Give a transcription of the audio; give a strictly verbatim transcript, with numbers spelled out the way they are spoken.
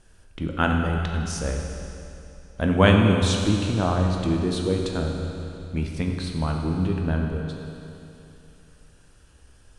do animate and say. And when your speaking eyes do this way turn, methinks my wounded members